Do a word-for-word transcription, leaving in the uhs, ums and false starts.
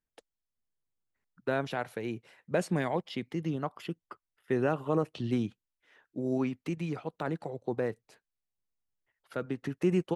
ده مش عارفه ايه. بس ما يقعدش يبتدي يناقشك في ده غلط ليه، ويبتدي يحط عليك عقوبات، فبتبتدي